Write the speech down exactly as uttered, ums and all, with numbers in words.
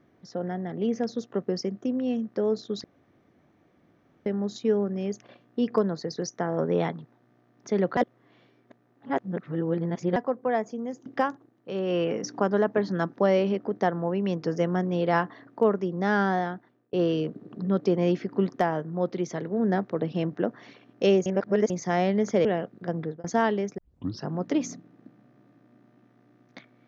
La persona analiza sus propios sentimientos, sus emociones y conoce su estado de ánimo. Se localiza. La corporal sinestésica es cuando la persona puede ejecutar movimientos de manera coordinada, eh, no tiene dificultad motriz alguna, por ejemplo, es en el cerebro, ganglios basales, la motriz.